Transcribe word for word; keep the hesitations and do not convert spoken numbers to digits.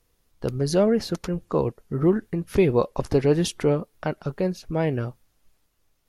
The Missouri Supreme Court ruled in favor of the registrar and against Minor.